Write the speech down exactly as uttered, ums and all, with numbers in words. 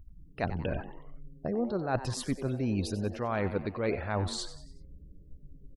Gander, I want a lad to sweep the leaves in the drive at the great house.